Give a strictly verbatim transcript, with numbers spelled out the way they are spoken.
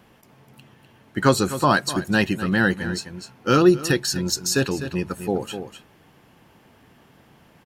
Because of fights with Native Americans, early Texans settled near the fort.